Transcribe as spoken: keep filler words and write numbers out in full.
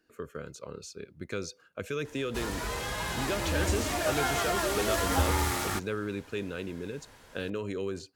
for France, honestly, because I feel like Theo didn't. He got chances under Deschamps, but not enough. Like, he's never really played ninety minutes, and I know he always